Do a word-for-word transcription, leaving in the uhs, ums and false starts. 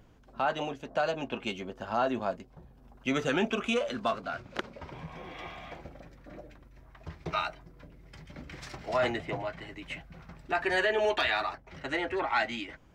هذه ام الفتالة من تركيا جبتها، هذه وهذه جبتها من تركيا لبغداد. هذا وهاي النثيومات هذيك، لكن هذين مو طيارات، هذين طيور عادية.